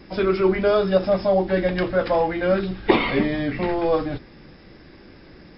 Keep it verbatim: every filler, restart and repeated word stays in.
C'est le jeu Winners, il y a cinq cents rupiah gagnés offerts par Winners. Et il faut...